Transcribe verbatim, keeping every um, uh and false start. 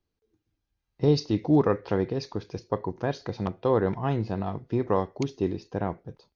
Eesti kuurortravikeskustest pakub Värska sanatoorium ainsana vibroakustilist teraapiat.